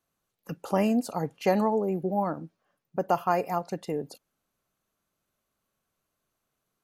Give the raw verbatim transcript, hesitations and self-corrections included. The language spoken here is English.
The plains are generally warm, but the high altitudes